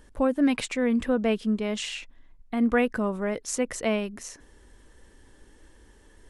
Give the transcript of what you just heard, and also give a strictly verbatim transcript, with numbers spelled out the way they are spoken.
Pour the mixture into a baking dish and break over it six eggs.